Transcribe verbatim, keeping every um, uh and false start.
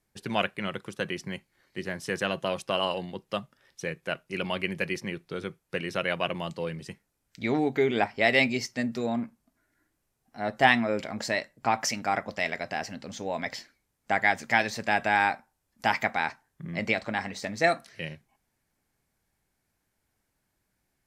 pysty markkinoida, kun sitä Disney-lisenssiä siellä taustalla on, mutta se, että ilmankin niitä Disney-juttuja se pelisarja varmaan toimisi. Juu, kyllä. Ja etenkin sitten tuon uh, Tangled, onko se kaksinkarkuteilläkö tämä se nyt on suomeksi? Tämä käytössä tämä, tämä tähkäpää. Mm. En tiedä, ootko nähnyt sen. Se on... Okay.